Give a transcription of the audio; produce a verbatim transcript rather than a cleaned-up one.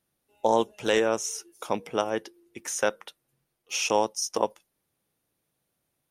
All players complied except shortstop